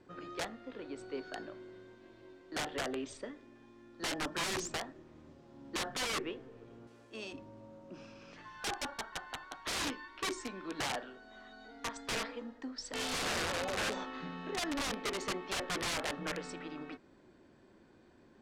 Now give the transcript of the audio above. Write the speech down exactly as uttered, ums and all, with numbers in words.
Brillante rey Estéfano, la realeza, la nobleza, la plebe y... ¡qué singular! Hasta la gentuza. Realmente me sentía penada al no recibir invitación.